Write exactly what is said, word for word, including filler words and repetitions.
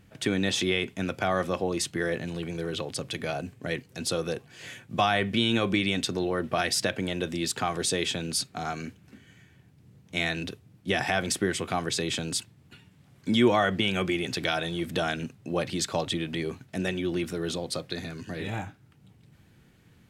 to initiate in the power of the Holy Spirit and leaving the results up to God, right? And so that by being obedient to the Lord, by stepping into these conversations um, and, yeah, having spiritual conversations, you are being obedient to God and you've done what he's called you to do, and then you leave the results up to him, right? Yeah.